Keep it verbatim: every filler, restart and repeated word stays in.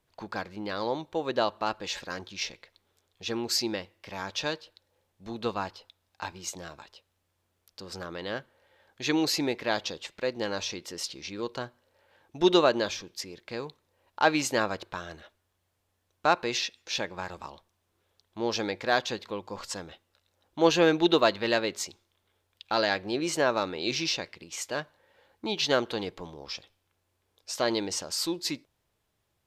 Ku kardinálom povedal pápež František, že musíme kráčať, budovať a vyznávať. To znamená, že musíme kráčať vpred na našej ceste života, budovať našu cirkev a vyznávať Pána. Pápež však varoval. Môžeme kráčať, koľko chceme. Môžeme budovať veľa vecí. Ale ak nevyznávame Ježiša Krista, nič nám to nepomôže. Staneme sa súcit